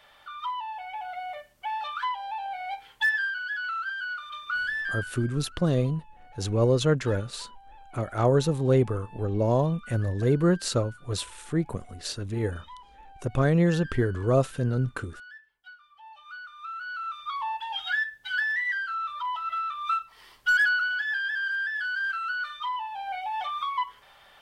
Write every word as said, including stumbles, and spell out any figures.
Our food was plain, as well as our dress. Our hours of labor were long, and the labor itself was frequently severe. The pioneers appeared rough and uncouth.